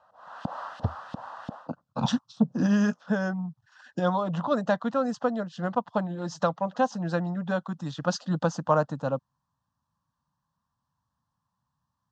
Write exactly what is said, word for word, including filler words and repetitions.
Et hem et moi, du coup, on était à côté en espagnol. Je sais même pas pourquoi elle nous c'était un plan de classe, elle nous a mis nous deux à côté. Je sais pas ce qui lui est passé par la tête à la